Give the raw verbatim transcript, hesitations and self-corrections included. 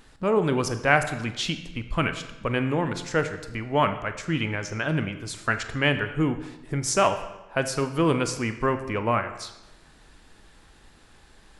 Not only was a dastardly cheat to be punished, but an enormous treasure to be won by treating as an enemy this French commander who, himself, had so villainously broke the alliance.